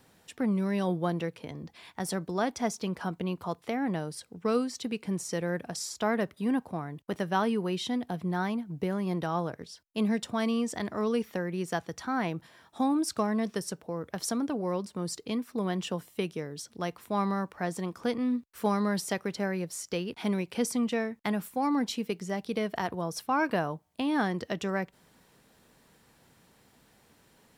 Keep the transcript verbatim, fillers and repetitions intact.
entrepreneurial wonderkind as our blood testing company called Theranos rose to be considered a startup unicorn with a valuation of nine billion dollars. In her twenties and early thirties at the time, Holmes garnered the support of some of the world's most influential figures like former President Clinton, former Secretary of State Henry Kissinger, and a former chief executive at Wells Fargo, and a director